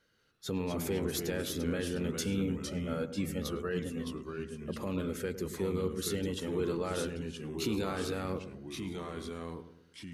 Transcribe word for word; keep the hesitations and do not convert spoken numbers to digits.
Some of my favorite stats to measure in a team, uh, defensive rating, and opponent effective field goal percentage, and with a lot of key guys out. Key guys out.